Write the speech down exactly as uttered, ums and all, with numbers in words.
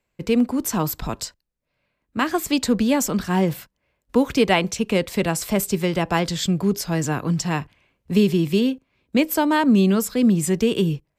mit dem Gutshauspott. Mach es wie Tobias und Ralf. Buch dir dein Ticket für das Festival der baltischen Gutshäuser unter w w w punkt midsommer Bindestrich remise punkt de.